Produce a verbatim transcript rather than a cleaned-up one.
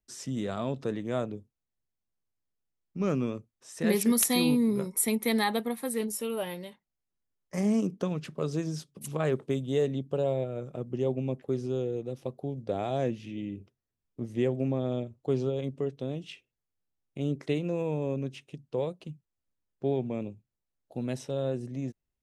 social, tá ligado? Mano, você acha Mesmo que se o lugar. sem, sem ter nada pra fazer no celular, né? É, então, tipo, às vezes, vai, eu peguei ali pra abrir alguma coisa da faculdade, ver alguma coisa importante. Entrei no, no TikTok, pô, mano, começa a deslizar.